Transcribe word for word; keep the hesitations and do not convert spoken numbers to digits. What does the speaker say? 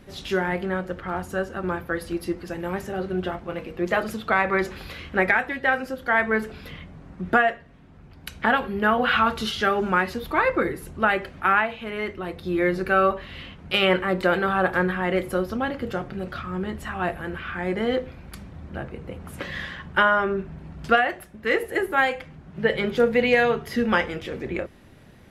It's dragging out the process of my first YouTube because I know I said I was gonna drop when I get three thousand subscribers, and I got three thousand subscribers, but I don't know how to show my subscribers. Like, I hit it like years ago and I don't know how to unhide it. So if somebody could drop in the comments how I unhide it, love you, thanks. Um but this is like the intro video to my intro video.